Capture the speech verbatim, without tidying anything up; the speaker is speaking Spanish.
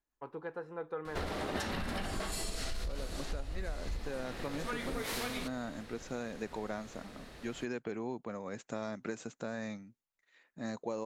¿O tú qué estás haciendo actualmente? Hola, ¿cómo estás? Mira, este, actualmente bueno, estoy en una empresa de, de cobranza, ¿no? Yo soy de Perú, bueno, esta empresa está en, en Ecuador.